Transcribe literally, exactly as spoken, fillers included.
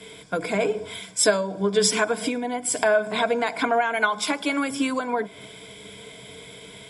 Okay, so we'll just have a few minutes of having that come around, and I'll check in with you when we're